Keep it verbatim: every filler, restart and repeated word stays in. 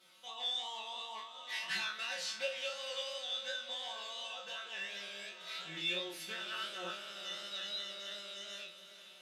همش به یاد مادره میافتم